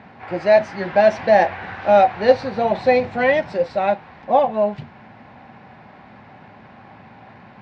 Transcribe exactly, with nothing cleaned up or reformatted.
because that's your best bet. Uh, this is old Saint Francis. I, uh-oh.